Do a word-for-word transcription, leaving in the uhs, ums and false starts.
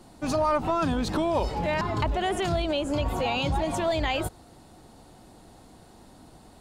It was a lot of fun. It was cool. Yeah, I thought it was a really amazing experience, and it's really nice